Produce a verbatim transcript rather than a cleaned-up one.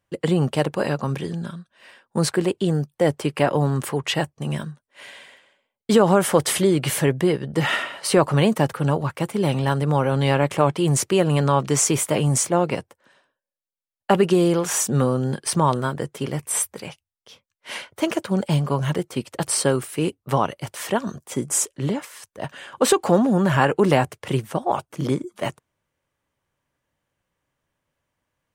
rynkade på ögonbrynen. Hon skulle inte tycka om fortsättningen. Jag har fått flygförbud, så jag kommer inte att kunna åka till England imorgon och göra klart inspelningen av det sista inslaget. Abigails mun smalnade till ett streck. Tänk att hon en gång hade tyckt att Sophie var ett framtidslöfte. Och så kom hon här och lät privatlivet